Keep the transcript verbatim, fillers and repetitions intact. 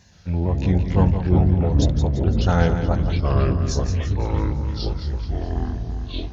and working from home most of the time, but